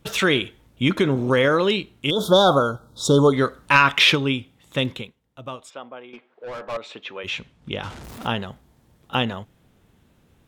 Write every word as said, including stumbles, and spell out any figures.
Three, you can rarely, if ever, say what you're actually thinking about somebody or about a situation. Yeah, I know. I know.